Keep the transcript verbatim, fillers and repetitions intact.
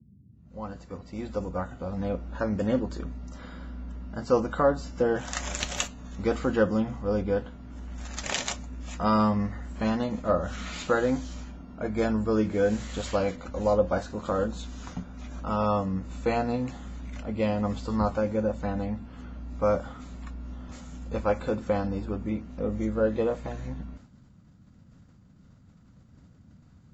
wanted to be able to use double backer, but I haven't been able to. And so the cards, they're good for dribbling, really good. Um, fanning or spreading, again, really good, just like a lot of bicycle cards. Um, fanning, again, I'm still not that good at fanning, but if I could fan these, would be it would be very good at fanning.